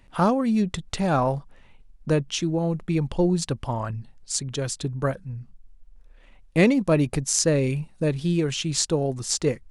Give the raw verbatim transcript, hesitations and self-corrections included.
How are you to tell that you won't be imposed upon? Suggested Breton. Anybody could say that he or she stole the stick.